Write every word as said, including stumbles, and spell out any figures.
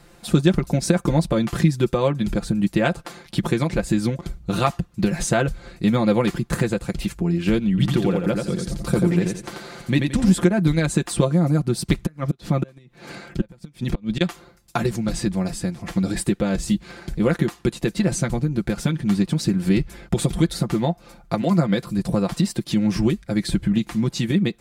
Il faut se dire que le concert commence par une prise de parole d'une personne du théâtre qui présente la saison rap de la salle et met en avant les prix très attractifs pour les jeunes, huit euros la place, ouais, c'est un très beau geste. Mais, mais tout jusque-là donnait à cette soirée un air de spectacle un peu de fin d'année. La personne finit par nous dire « Allez vous masser devant la scène, franchement ne restez pas assis ». Et voilà que petit à petit la cinquantaine de personnes que nous étions s'est levée pour se retrouver tout simplement à moins d'un mètre des trois artistes qui ont joué avec ce public motivé mais